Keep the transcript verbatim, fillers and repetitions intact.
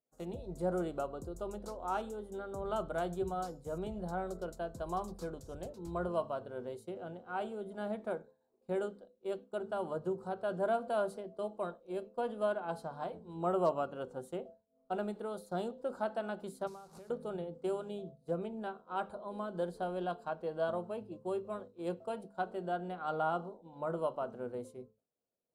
માટેની જરૂરી બાબતો। તો મિત્રો આ યોજનાનો લાભ રાજ્યમાં જમીન ધારણ કરતા તમામ ખેડૂતોને મળવાપાત્ર રહેશે અને આ યોજના હેઠળ ખેડૂત એક કરતાં વધુ ખાતા ધરાવતા હશે તો પણ એક જ વાર આ સહાય મળવાપાત્ર થશે। અને મિત્રો સંયુક્ત ખાતાના કિસ્સામાં ખેડૂતોને તેઓની જમીનના આઠ અમાં દર્શાવેલા ખાતેદારો પૈકી કોઈ પણ એક જ ખાતેદારને આ લાભ મળવાપાત્ર રહેશે।